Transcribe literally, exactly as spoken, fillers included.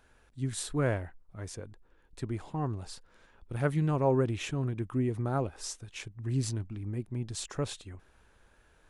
"You swear," I said, "to be harmless, but have you not already shown a degree of malice that should reasonably make me distrust you?"